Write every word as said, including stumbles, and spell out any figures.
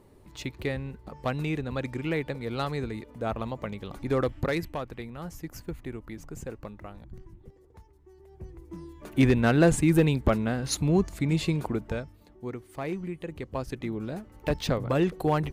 Chicken, பன்னீர், இந்த மாதிரி grill item எல்லாமே இதில் தாராளமாக பண்ணிக்கலாம். இதோட ப்ரைஸ் பார்த்துட்டிங்கன்னா சிக்ஸ் ஃபிஃப்டி ருபீஸ்க்கு செல் பண்ணுறாங்க. இது நல்ல சீசனிங் பண்ண ஸ்மூத் ஃபினிஷிங் கொடுத்த ஒரு ஃபைவ் லிட்டர் கெப்பாசிட்டி உள்ள டச் அவன். Bulk quantity